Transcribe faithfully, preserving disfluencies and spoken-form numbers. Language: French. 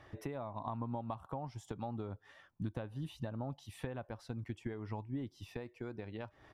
C'était un, un moment marquant justement de, de ta vie finalement qui fait la personne que tu es aujourd'hui et qui fait que derrière